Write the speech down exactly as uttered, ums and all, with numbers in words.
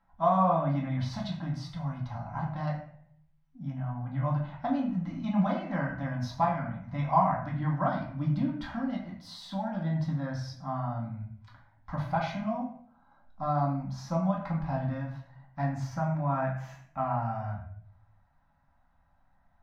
oh, you know, you're such a good storyteller. I bet, you know, when you're older. I mean, in a way, they're they're inspiring. They are. But you're right. We do turn it sort of into this um, professional, um, somewhat competitive, and somewhat... Uh,